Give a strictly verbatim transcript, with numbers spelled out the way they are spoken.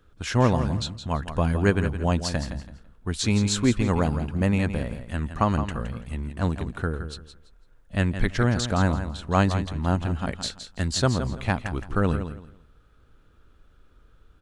The shorelines, marked by a ribbon of white sand, were seen sweeping around many a bay and promontory in elegant curves, and picturesque islands rising to mountain heights, and some of them capped with pearly.